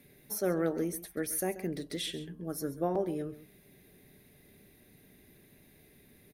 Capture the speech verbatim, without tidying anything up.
Also released for second edition was a volume.